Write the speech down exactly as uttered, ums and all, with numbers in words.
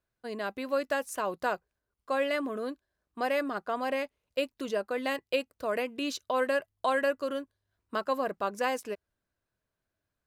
खंयनापी वयतात सावथाक कळ्ळें म्हणून मरे म्हाका मरे एक तुज्या कडल्यान एक थोडे डीश ऑर्डर ऑर्डर करून म्हाका व्हरपाक जाय आसले.